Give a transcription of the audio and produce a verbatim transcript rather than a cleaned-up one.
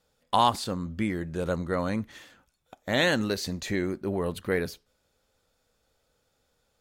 awesome beard that I'm growing and listen to the world's greatest